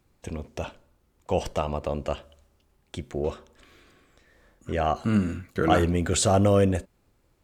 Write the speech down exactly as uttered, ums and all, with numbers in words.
kohtaamatonta kipua. Ja mm, aiemmin kun sanoin, että